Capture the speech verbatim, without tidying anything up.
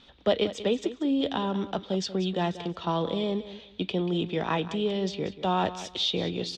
But it's basically um, a place where you guys can call in. You can leave your ideas, your thoughts, share your